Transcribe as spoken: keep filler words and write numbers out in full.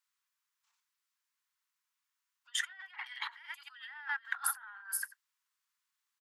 المشكلة الحاجات دي كلها بتأثر على